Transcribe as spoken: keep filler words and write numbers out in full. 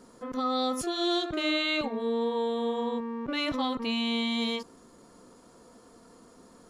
他赐给我美好的